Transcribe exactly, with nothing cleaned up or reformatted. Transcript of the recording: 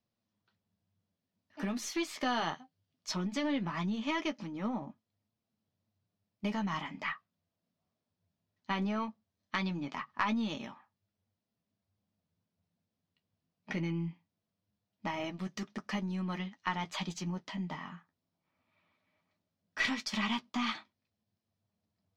그럼 스위스가 전쟁을 많이 해야겠군요. 내가 말한다. 아니요, 아닙니다. 아니에요. 그는 나의 무뚝뚝한 유머를 알아차리지 못한다. 그럴 줄 알았다.